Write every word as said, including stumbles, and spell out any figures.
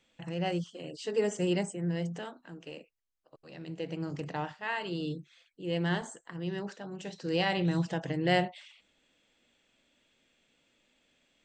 carrera dije, yo quiero seguir haciendo esto, aunque obviamente tengo que trabajar y, y demás. A mí me gusta mucho estudiar y me gusta aprender.